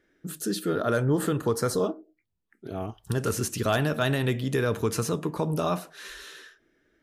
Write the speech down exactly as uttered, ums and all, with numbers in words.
fünfzig für, allein nur für einen Prozessor. Ja. Das ist die reine, reine Energie, die der Prozessor bekommen darf.